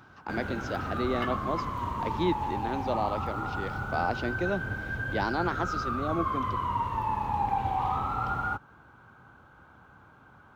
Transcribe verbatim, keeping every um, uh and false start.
اماكن ساحليه هنا في مصر، اكيد ان هنزل على شرم الشيخ. فعشان كده يعني انا حاسس ان هي ممكن